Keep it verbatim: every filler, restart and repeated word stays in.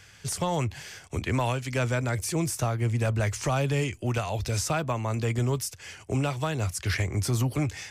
als Frauen. Und immer häufiger werden Aktionstage wie der Black Friday oder auch der Cyber Monday genutzt, um nach Weihnachtsgeschenken zu suchen.